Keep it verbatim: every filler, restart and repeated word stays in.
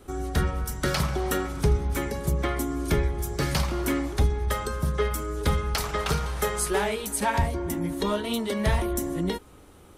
Slide tight, make me fall in the night.